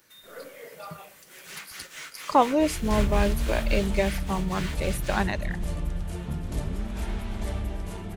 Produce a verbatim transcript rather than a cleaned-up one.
Cover small bags where it gets from one place to another.